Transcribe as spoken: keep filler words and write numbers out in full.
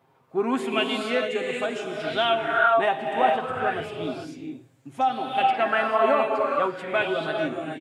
kuruhusu madini yetu yanufaishe nchi zao na yakituacha tukiwa maskini. Mfano, katika maeneo yote ya uchimbaji wa madini